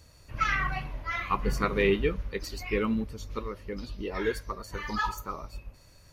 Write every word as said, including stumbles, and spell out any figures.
A pesar de ello, existieron muchas otras regiones viables para ser conquistadas.